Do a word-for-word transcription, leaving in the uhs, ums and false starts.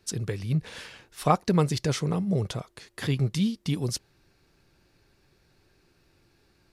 in Berlin, fragte man sich da schon am Montag, kriegen die, die uns